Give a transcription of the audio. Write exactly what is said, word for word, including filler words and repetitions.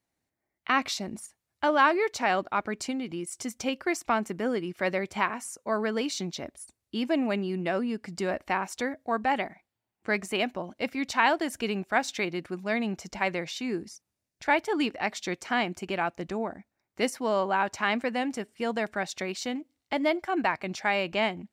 Actions. Allow your child opportunities to take responsibility for their tasks or relationships, even when you know you could do it faster or better. For example, if your child is getting frustrated with learning to tie their shoes, try to leave extra time to get out the door. This will allow time for them to feel their frustration and then come back and try again.